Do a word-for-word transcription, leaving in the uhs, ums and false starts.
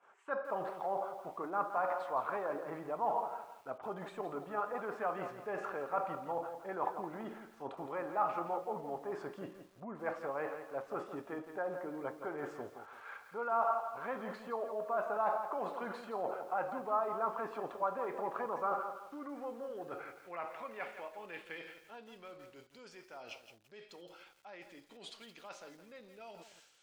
soixante-dix francs pour que l'impact soit réel. Évidemment, la production de biens et de services baisserait rapidement et leur coût, lui, s'en trouverait largement augmenté, ce qui bouleverserait la société telle que nous la connaissons. De la réduction, on passe à la construction. À Dubaï, l'impression trois D est entrée dans un tout nouveau monde. Pour la première fois, en effet, un immeuble de deux étages en béton a été construit grâce à une énorme